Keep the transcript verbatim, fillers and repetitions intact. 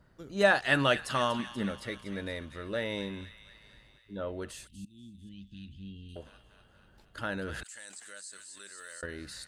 Yeah, and like Tom, you know, taking the name Verlaine, you know, which kind of transgressive literary